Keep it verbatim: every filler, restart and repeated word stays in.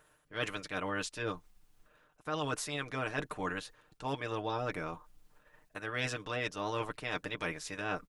The regiment's got orders, too. A fellow what'd seen him go to headquarters told me a little while ago. And they're raising blades all over camp. Anybody can see that.